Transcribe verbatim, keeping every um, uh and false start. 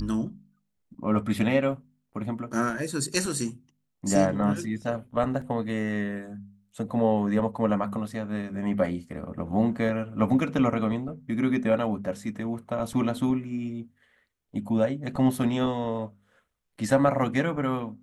No. O Los Prisioneros, por ejemplo. Ah, eso, sí- eso sí. Sí, Ya, no, sí, esas bandas como que son como, digamos, como las más conocidas de, de mi país, creo. Los Bunkers, los Bunkers te los recomiendo. Yo creo que te van a gustar si te gusta Azul Azul y, y Kudai. Es como un sonido quizás más rockero, pero